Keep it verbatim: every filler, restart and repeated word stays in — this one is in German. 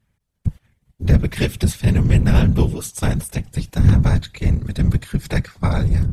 Der Begriff des phänomenalen Bewusstseins deckt sich daher weitgehend mit dem Begriff der Qualie.